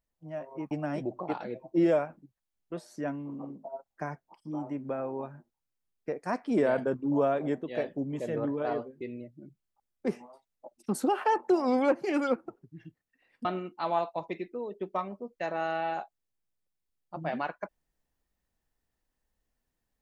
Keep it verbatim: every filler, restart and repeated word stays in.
itu naik buka gitu. Iya. Terus yang kaki di bawah kayak kaki ya, ya. Ada dua gitu, ya, kayak kumisnya dua gitu. Wih, sesuatu gitu. Man, awal COVID itu Cupang tuh secara apa ya, market